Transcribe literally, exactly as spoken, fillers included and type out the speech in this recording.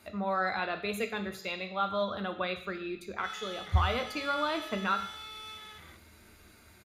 more at a basic understanding level in a way for you to actually apply it to your life and not